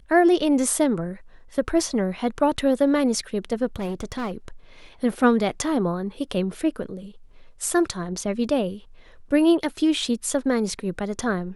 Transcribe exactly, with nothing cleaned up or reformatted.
Early in December, the prisoner had brought her the manuscript of a play to type, and from that time on he came frequently, sometimes every day, bringing a few sheets of manuscript at a time.